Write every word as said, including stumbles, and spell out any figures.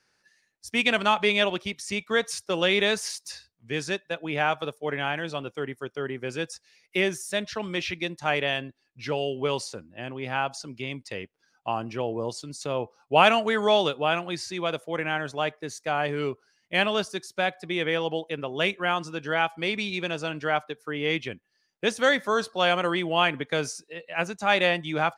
Speaking of not being able to keep secrets, the latest visit that we have for the forty-niners on the thirty for thirty visits is Central Michigan tight end Joel Wilson. And we have some game tape on Joel Wilson. So why don't we roll it? Why don't we see why the forty-niners like this guy who analysts expect to be available in the late rounds of the draft, maybe even as an undrafted free agent. This very first play, I'm going to rewind because as a tight end, you have